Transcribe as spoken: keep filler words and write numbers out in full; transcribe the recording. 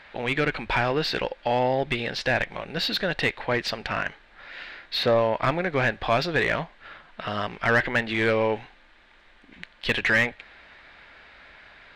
when we go to compile this, it'll all be in static mode, and this is going to take quite some time. So I'm going to go ahead and pause the video. Um, I recommend you go get a drink,